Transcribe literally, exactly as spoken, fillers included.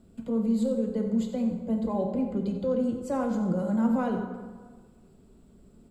provizoriu de Bușteni pentru a opri plutitorii să ajungă în aval.